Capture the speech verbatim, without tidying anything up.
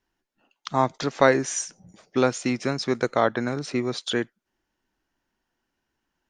After five plus seasons with the Cardinals, he was traded.